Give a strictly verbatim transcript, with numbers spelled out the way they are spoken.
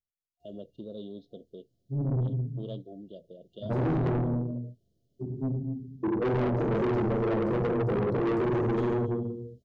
हम अच्छी तरह यूज करते पूरा घूम जाते यार क्या